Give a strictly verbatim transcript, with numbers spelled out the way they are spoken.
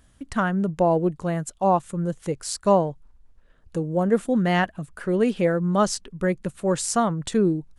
Every time the ball would glance off from the thick skull. The wonderful mat of curly hair must break the forced sum, too,